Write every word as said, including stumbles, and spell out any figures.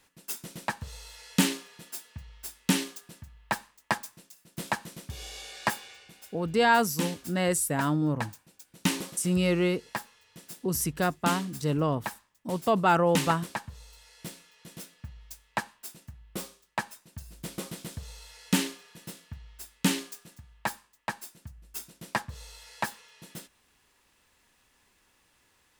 Ụdị azụ na-ese anwụrụ tinyere osikapa jollof ụtọ bara ụba.